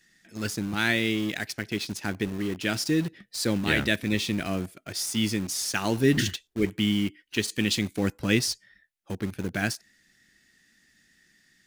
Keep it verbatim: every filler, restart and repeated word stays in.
Listen, my expectations have been readjusted. So my yeah. definition of a season salvaged would be just finishing fourth place, hoping for the best.